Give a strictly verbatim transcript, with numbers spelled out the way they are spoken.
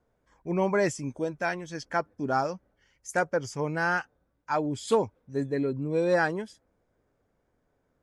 Un hombre de cincuenta años es capturado. Esta persona abusó desde los nueve años